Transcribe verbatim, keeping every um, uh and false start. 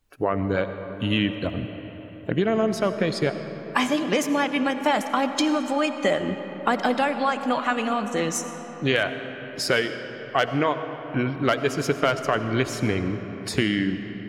The one that you've done. Have you done unsolved case yet? I think this might be my first. I do avoid them. I, I don't like not having answers. Yeah, so I've not, like, this is the first time listening to